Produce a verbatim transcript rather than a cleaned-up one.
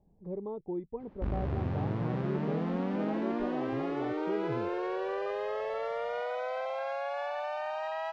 ઘરમાં કોઈ પણ પ્રકારના કામ માટે લૌકિક સલાહો પર આધાર રાખશો નહીં.